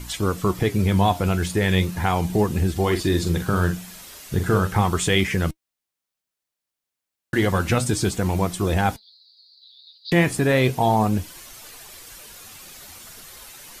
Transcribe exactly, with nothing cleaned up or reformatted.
for, for picking him up and understanding how important his voice is in the current the current conversation of our justice system and what's really happening. Chance today on